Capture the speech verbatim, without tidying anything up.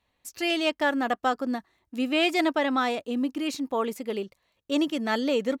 ഓസ്ട്രേലിയക്കാർ നടപ്പാക്കുന്ന വിവേചനപരമായ ഇമിഗ്രേഷൻ പോളിസികളിൽ എനിക്ക് നല്ല എതിർപ്പുണ്ട്.